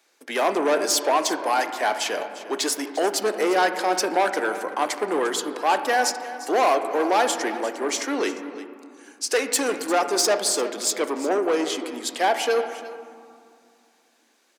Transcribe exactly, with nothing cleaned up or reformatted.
Beyond the Rut is sponsored by Capsho, which is the ultimate A I content marketer for entrepreneurs who podcast, vlog, or live stream like yours truly. Stay tuned throughout this episode to discover more ways you can use Capsho